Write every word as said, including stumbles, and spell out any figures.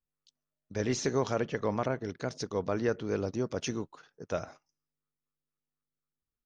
Bereizteko jarritako marrak elkartzeko baliatu dela dio Patxikuk, eta.